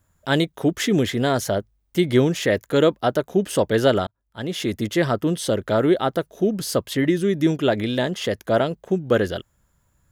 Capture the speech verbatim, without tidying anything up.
आनीक खुबशीं मशिनां आसात, तीं घेवन शेत करप आतां खूब सोंपें जालां आनी शेतीचे हातूंत सरकारूय आतां खूब सब्सिडिजूय दिवंक लागिल्ल्यान शेतकारांक खूब बरें जालां.